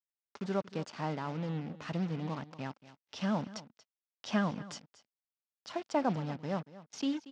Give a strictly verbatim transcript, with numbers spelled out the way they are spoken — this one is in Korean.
부드럽게 잘 나오는 발음이 되는 것 같아요. count, count. 철자가 뭐냐고요? C,